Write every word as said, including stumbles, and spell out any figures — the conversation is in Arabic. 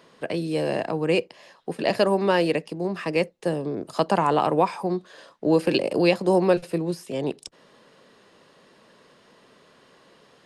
أي أوراق، وفي الآخر هم يركّبوهم حاجات آمم، خطر على أرواحهم، وفي ال وياخدوا هم الفلوس يعني